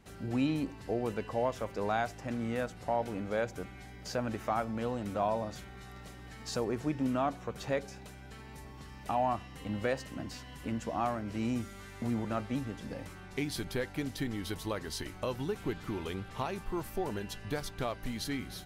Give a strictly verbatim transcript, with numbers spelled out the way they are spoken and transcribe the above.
We, over the course of the last ten years, probably invested seventy-five million dollars. So if we do not protect our investments into R and D, we would not be here today. Asetek continues its legacy of liquid cooling, high-performance desktop P Cs.